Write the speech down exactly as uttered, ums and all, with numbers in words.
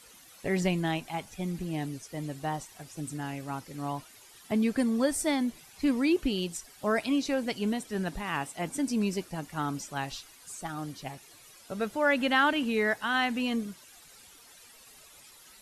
Thursday night at ten p.m. to spend the best of Cincinnati rock and roll. And you can listen to repeats or any shows that you missed in the past at cincymusic.com slash soundcheck. But before I get out of here, I being